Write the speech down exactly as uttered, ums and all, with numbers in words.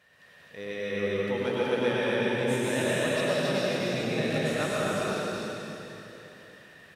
פה בישראל,